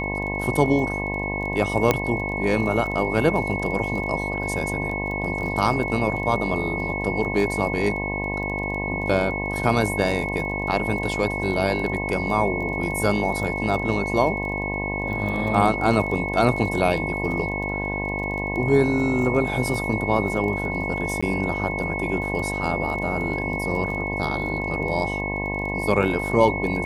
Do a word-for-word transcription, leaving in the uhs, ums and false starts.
في طابور، يا حضرته يا اما لا، وغالبا كنت بروح متاخر اساسا، يعني كنت متعمد ان انا اروح بعد ما ال- ما الطابور بيطلع بايه، ب- بخمس دقايق كده. عارف انت شويه العيال اللي بيتجمعوا ويتزنوا عصايتين قبل ما يطلعوا، اه انا أنا كنت انا كنت العيال دي كلهم. وبال... بالحصص كنت بقعد ازوق في المدرسين لحد ما تيجي الفسحه، بعدها الانذار بتاع المروح، انذار الافراج بالنسبه